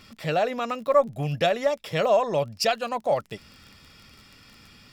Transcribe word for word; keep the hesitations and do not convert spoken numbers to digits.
ଖେଳାଳିମାନଙ୍କର ଗୁଣ୍ଡାଳିଆ ଖେଳ ଲଜ୍ଜାଜନକ ଅଟେ।